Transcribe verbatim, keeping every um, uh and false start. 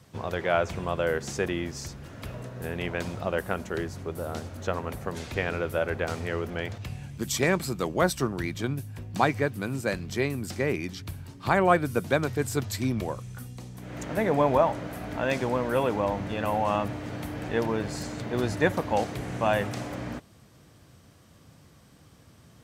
Other guys from other cities and even other countries, with a gentleman from Canada that are down here with me. The champs of the Western region, Mike Edmonds and James Gage, highlighted the benefits of teamwork. I think it went well. I think it went really well. You know, um, it was it was difficult by